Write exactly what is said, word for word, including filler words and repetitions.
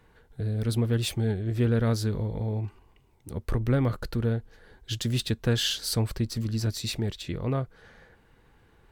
Rozmawialiśmy wiele razy o, o, o problemach, które rzeczywiście też są w tej cywilizacji śmierci. Ona